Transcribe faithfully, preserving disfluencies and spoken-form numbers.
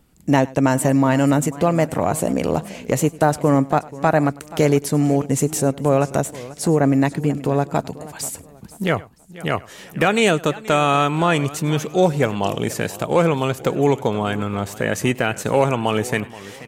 näyttämään sen mainonnan sitten tuolla metroasemilla. Ja sitten taas kun on pa- paremmat kelit sun muut, niin sitten se voi olla taas suuremmin näkyvin tuolla katukuvassa. Joo. Joo. Daniel tota, mainitsi myös ohjelmallisesta, ohjelmallisesta ulkomainonnasta ja siitä, että se ohjelmallisen